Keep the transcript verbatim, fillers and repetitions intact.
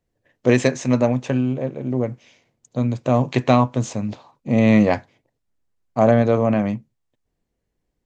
Pero ahí se, se nota mucho el, el- el lugar donde estábamos, que estábamos pensando. Eh, ya, ahora me toca una a mí.